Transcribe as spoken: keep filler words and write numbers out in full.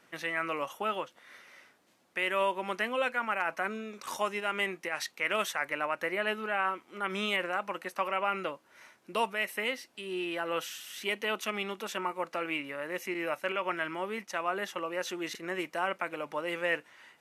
enseñando los juegos. Pero como tengo la cámara tan jodidamente asquerosa que la batería le dura una mierda, porque he estado grabando dos veces y a los siete ocho minutos se me ha cortado el vídeo. He decidido hacerlo con el móvil, chavales, os lo voy a subir sin editar para que lo podáis ver